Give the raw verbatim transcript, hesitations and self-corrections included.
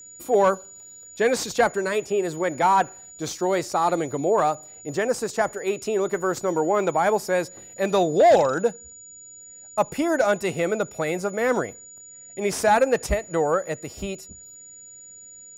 For Genesis chapter nineteen is when God destroys Sodom and Gomorrah. In Genesis chapter eighteen, look at verse number one, the Bible says, "And the Lord appeared unto him in the plains of Mamre. And he sat in the tent door at the heat